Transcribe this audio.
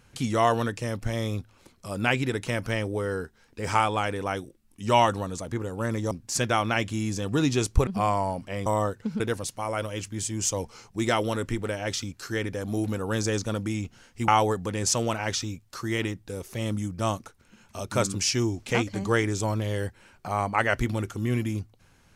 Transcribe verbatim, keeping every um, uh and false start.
Yard runner campaign. Uh, Nike did a campaign where they highlighted like yard runners, like people that ran the yard, sent out Nikes and really just put um a yard, put a different spotlight on H B C U. So we got one of the people that actually created that movement. Arenze is gonna be he Howard, but then someone actually created the FAMU Dunk uh, custom mm. shoe. Kate okay. the Great is on there. Um, I got people in the community